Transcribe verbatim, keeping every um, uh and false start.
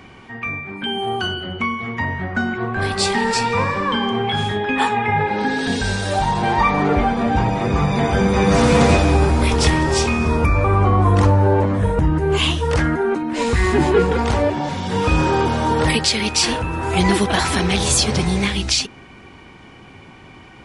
Ricci Ricci, le nouveau parfum malicieux de Nina Ricci.